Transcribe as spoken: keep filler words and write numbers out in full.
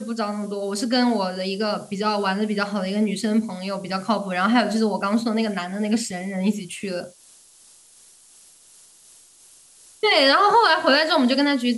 不知道那么多，我是跟我的一个比较玩的比较好的一个女生朋友比较靠谱，然后还有就是我刚说的那个男的那个神人一起去的。对，然后后来回来之后，我们就跟他去